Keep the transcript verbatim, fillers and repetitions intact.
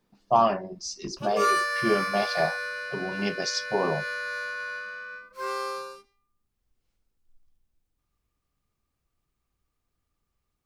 Fines is made of pure matter that will never spoil.